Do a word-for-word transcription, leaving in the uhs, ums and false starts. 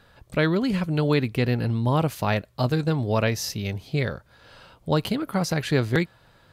but I really have no way to get in and modify it other than what I see in here. Well, I came across actually a very